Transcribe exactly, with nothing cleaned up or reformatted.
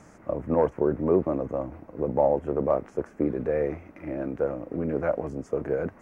of northward movement of the, of the bulge at about six feet a day, and uh, we knew that wasn't so good.